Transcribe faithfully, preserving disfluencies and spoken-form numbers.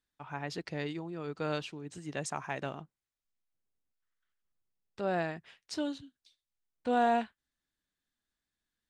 小孩还是可以拥有一个属于自己的小孩的。对，就是对